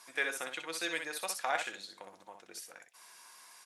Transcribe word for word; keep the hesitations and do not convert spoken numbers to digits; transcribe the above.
interessante é você vender suas caixas de conta desse deck.